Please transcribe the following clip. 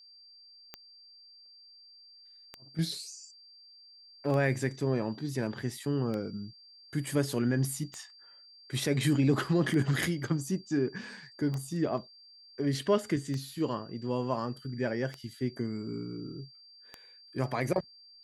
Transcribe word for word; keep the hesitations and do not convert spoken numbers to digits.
En plus, ouais, exactement. Et en plus, j'ai l'impression, euh, plus tu vas sur le même site, plus chaque jour il augmente le prix, comme si, te- comme si. Ah, mais je pense que c'est sûr, hein, il doit avoir un truc derrière qui fait que. Genre, par exemple.